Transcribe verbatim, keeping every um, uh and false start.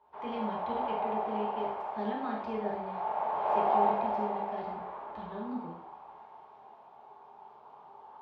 ത്തിലെ മറ്റൊരു കെട്ടിടത്തിലേക്ക് സ്ഥലം മാറ്റിയതറിഞ്ഞ് സെക്യൂരിറ്റി ജീവനക്കാരൻ തളർന്നുപോയി.